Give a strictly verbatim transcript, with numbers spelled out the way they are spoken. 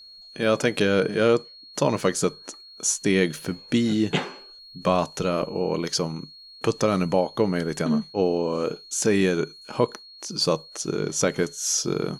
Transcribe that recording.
Jag tänker, jag tar nog faktiskt ett steg förbi Batra och liksom puttar henne bakom mig lite grann. Mm. Och säger högt så att uh, säkerhets... Uh,